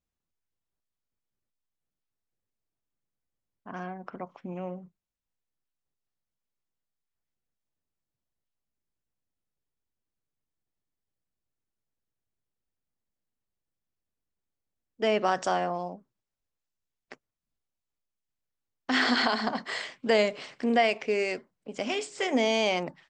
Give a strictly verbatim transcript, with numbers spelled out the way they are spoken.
아, 그렇군요. 네, 맞아요. 네. 근데 그 이제 헬스는